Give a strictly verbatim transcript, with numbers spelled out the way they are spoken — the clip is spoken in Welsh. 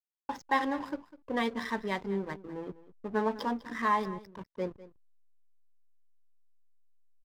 Os bernwch y gwneud ychafiad yn wedyn ni, mae fy modlon parhau yn eich blodyn.